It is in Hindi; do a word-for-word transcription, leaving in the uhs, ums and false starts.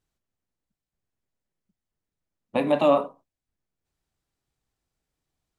भाई मैं तो